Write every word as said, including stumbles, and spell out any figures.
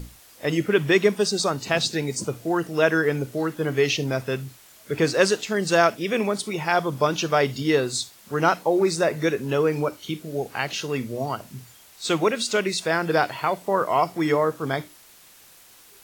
and you put a big emphasis on testing. It's the fourth letter in the fourth innovation method, because as it turns out, even once we have a bunch of ideas, we're not always that good at knowing what people will actually want. So what have studies found about how far off we are from act-